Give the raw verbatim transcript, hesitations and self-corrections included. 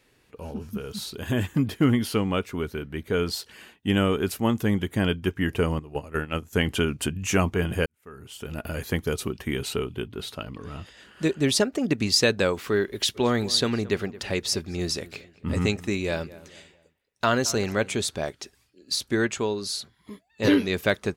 all of this and doing so much with it, because, you know, it's one thing to kind of dip your toe in the water, another thing to, to jump in head first. And I think that's what T S O did this time around. There, there's something to be said, though, for exploring so many different types of music. Mm-hmm. I think the, uh, honestly, in retrospect, spirituals and the effect that